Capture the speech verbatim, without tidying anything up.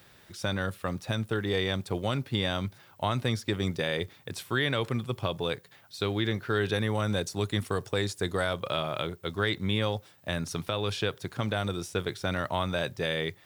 Center from ten thirty a.m. to one p.m. on Thanksgiving Day. It's free and open to the public. So we'd encourage anyone that's looking for a place to grab a, a, a great meal and some fellowship to come down to the Civic Center on that day.